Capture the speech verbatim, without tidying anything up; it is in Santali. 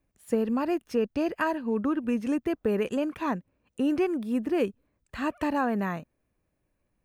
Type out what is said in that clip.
ᱥᱮᱨᱢᱟ ᱨᱮ ᱪᱮᱴᱮᱨ ᱟᱨ ᱦᱩᱰᱩᱨ ᱵᱤᱡᱽᱞᱤ ᱛᱮ ᱯᱮᱨᱮᱡ ᱞᱮᱱᱠᱷᱟᱱ ᱤᱧᱨᱮᱱ ᱜᱤᱫᱽᱨᱟᱹᱭ ᱛᱷᱟᱨ ᱛᱷᱟᱨᱟᱣ ᱮᱱᱟᱭ ᱾